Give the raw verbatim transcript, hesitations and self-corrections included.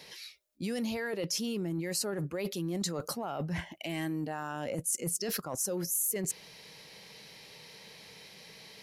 you inherit a team and you're sort of breaking into a club, and uh, it's it's difficult. So since